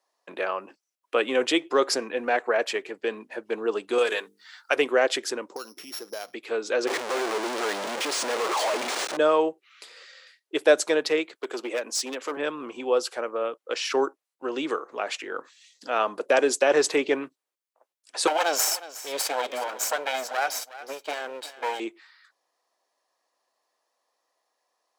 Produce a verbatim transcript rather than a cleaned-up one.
down. But, you know, Jake Brooks and, and Mac Ratchik have been have been really good. And I think Ratchik's an important piece of that because as a converted reliever, you just never quite know if that's going to take because we hadn't seen it from him. He was kind of a, a short reliever last year. Um, but that is that has taken. So what does U C L A do on Sundays? Last weekend, they